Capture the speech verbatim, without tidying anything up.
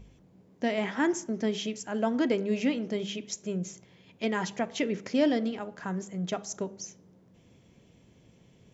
the enhanced internships are longer than usual internship stints and are structured with clear learning outcomes and job scopes